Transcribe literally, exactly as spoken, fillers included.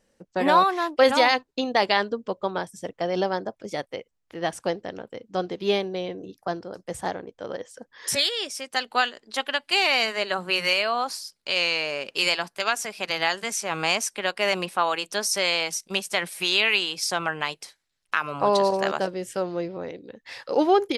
Pero No, no, pues no. ya indagando un poco más acerca de la banda, pues ya te, te das cuenta, ¿no? De dónde vienen y cuándo empezaron y todo eso. Sí, sí, tal cual. Yo creo que de los videos eh, y de los temas en general de Siamés, creo que de mis favoritos es míster Fear y Summer Night. Amo mucho esos Oh, temas. también son muy buenas. Hubo un,